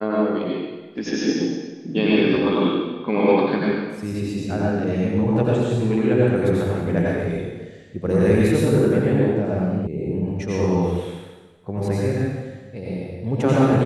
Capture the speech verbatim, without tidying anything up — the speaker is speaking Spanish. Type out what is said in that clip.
Ah, ok. Sí, sí, sí. Bien, entiendo como por ejemplo. Sí, sí, sí, sí. Al- eh, me gusta mucho Justin Bieber, creo que es una primera que, que por ahí he visto, pero también me gusta eh, muchos, ¿cómo se dice? Eh, muchas otras